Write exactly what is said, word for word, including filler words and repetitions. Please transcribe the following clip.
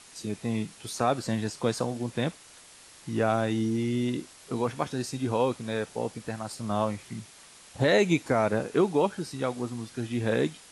Assim, eu tenho, tu sabe, assim, a gente já se conhece há algum tempo. E aí eu gosto bastante assim, de rock, né? Pop internacional, enfim. Reggae, cara, eu gosto assim, de algumas músicas de reggae.